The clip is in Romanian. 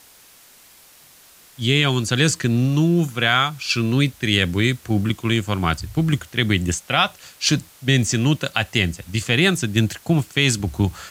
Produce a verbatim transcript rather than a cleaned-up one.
Ei au înțeles că nu vrea și nu-i trebuie publicului informații. Publicul trebuie distrat și menținută atenția. Diferența dintre cum Facebook-ul